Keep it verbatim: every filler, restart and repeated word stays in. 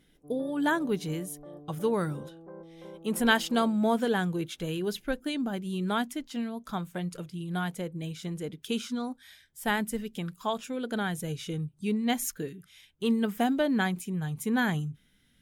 all languages of the world. International Mother Language Day was proclaimed by the United General Conference of the United Nations Educational, Scientific and Cultural Organization, UNESCO, in November nineteen ninety-nine.